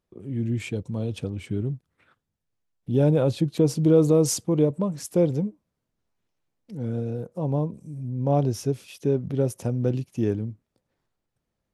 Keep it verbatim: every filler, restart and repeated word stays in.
yürüyüş yapmaya çalışıyorum. Yani açıkçası biraz daha spor yapmak isterdim. Eee, ama maalesef işte biraz tembellik diyelim.